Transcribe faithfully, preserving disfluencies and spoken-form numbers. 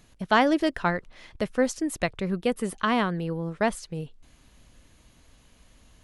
If I leave the cart, the first inspector who gets his eye on me will arrest me.